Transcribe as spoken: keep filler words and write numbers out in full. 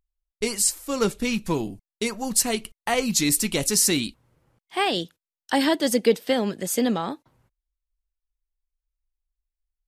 It's full of people. It will take ages to get a seat. Hey, I heard there's a good film at the cinema.